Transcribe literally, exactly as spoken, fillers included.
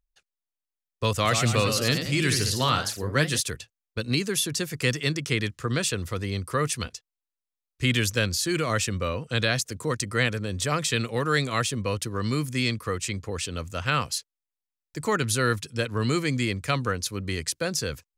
Both Archambault's and Peters's lots were registered, but neither certificate indicated permission for the encroachment. Peters then sued Archambault and asked the court to grant an injunction ordering Archambault to remove the encroaching portion of the house. The court observed that removing the encumbrance would be expensive,